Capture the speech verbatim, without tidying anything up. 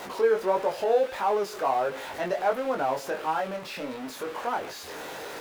clear throughout the whole palace guard and to everyone else that I'm in chains for Christ.